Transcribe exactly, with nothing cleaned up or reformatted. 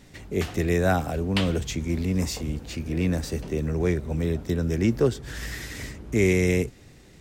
este, le da a alguno de los chiquilines y chiquilinas este, en Uruguay que cometieron delitos. Eh,